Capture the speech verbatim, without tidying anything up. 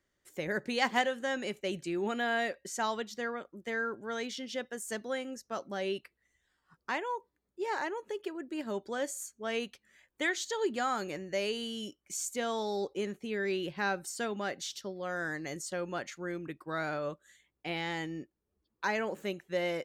therapy ahead of them if they do want to salvage their their relationship as siblings, but like I don't yeah I don't think it would be hopeless. Like they're still young and they still in theory have so much to learn and so much room to grow, and I don't think that